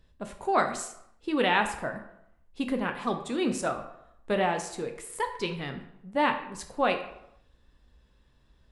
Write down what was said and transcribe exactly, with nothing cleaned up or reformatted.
Of course, he would ask her. He could not help doing so, but as to accepting him, that was quite...